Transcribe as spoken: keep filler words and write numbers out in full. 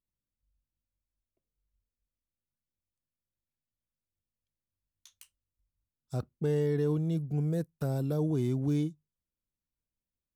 Àpẹẹrẹ onígun mẹ́ta aláwọ̀ ewé